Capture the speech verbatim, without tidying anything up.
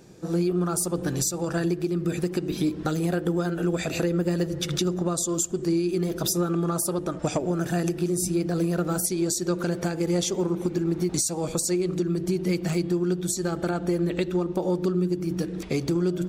munaasabaddan isagoo raali gelin buuxda ka bixi dhalinyaro dhawaan lagu xirxiray magaalada Jigjiga kuwaas oo isku dayay inay qabsadaan munaasabadan waxa uu raali gelin siiyay dhalinyaradaasi iyo sidoo kale taageerayaasha ururka dulmidiid isagoo xusay in dulmidiid ay tahay dawladdu sida daraadeedna cid walba oo dulmiga diidan ay dawladdu